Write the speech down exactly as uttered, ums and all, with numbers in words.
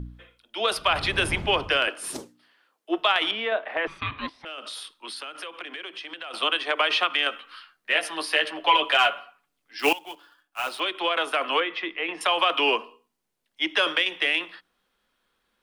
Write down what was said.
Duas partidas importantes. O Bahia recebe o Santos. O Santos é o primeiro time da zona de rebaixamento, décimo sétimo colocado. Jogo às oito horas da noite em Salvador. E também tem